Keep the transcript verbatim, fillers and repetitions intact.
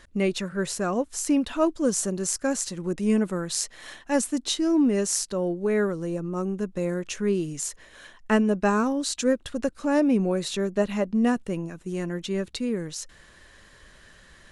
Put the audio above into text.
Nature herself seemed hopeless and disgusted with the universe as the chill mist stole warily among the bare trees, and the boughs dripped with a clammy moisture that had nothing of the energy of tears.